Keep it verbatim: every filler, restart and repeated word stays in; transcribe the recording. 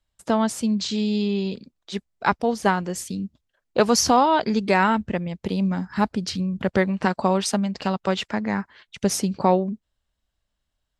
Questão assim de, de a pousada, assim. Eu vou só ligar para minha prima rapidinho para perguntar qual orçamento que ela pode pagar. Tipo assim, qual.